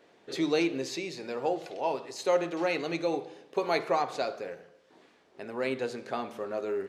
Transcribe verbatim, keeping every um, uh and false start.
Too late in the season, they're hopeful. Oh, it started to rain. Let me go put my crops out there. And the rain doesn't come for another